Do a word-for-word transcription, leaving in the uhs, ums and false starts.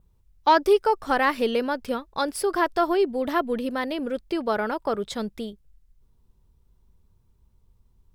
ଅଧିକ ଖରା ହେଲେ ମଧ୍ୟ ଅଂଶୁଘାତ ହୋଇ ବୁଢ଼ାବୁଢ଼ୀମାନେ ମୃତ୍ୟୁବରଣ କରୁଛନ୍ତି ।